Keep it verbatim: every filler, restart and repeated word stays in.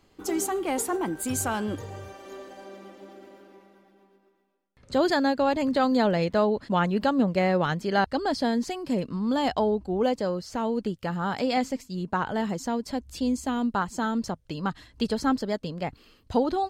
最新嘅新聞資訊。早晨啊，各位聽眾，又嚟到環宇金融嘅環節啦。咁啊，上星期五咧，澳股咧就收跌噶吓 ，A S X 二百咧係收七千三百三十點啊，跌咗三十一點嘅。普通